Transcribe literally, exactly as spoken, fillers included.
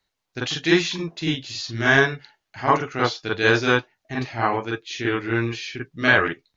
The tradition teaches men how to cross the desert and how the children should marry.